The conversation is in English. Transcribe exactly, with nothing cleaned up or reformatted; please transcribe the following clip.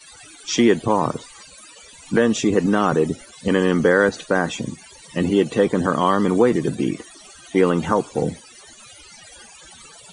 She had paused. Then she had nodded in an embarrassed fashion, and he had taken her arm and waited a beat, feeling helpful.